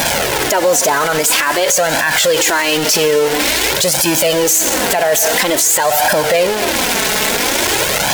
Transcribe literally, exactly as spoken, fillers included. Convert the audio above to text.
doubles down on this habit, so I'm actually trying to just do things that are kind of self-coping.